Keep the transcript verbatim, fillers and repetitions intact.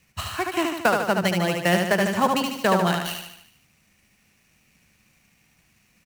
podcast about something like this that has helped me so much.